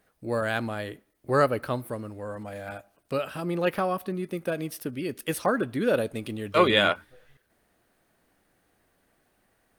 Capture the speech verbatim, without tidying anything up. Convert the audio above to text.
where am I, where have I come from and where am I at? But I mean, like, how often do you think that needs to be? It's it's hard to do that, I think, in your Oh daily. yeah.